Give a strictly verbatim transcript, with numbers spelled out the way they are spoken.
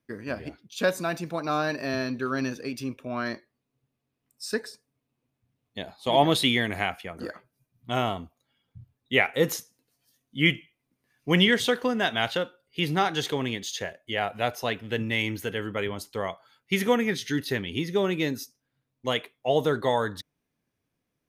Yeah, yeah. He, Chet's nineteen point nine and Duren is eighteen point six. Yeah, so yeah. almost a year and a half younger. Yeah. Um, yeah, it's you when you're circling that matchup, he's not just going against Chet. Yeah, that's like the names that everybody wants to throw out. He's going against Drew Timme. He's going against like all their guards.